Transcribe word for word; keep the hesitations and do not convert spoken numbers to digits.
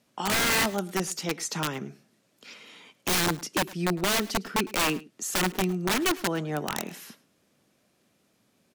All of this takes time. And if you want to create something wonderful in your life,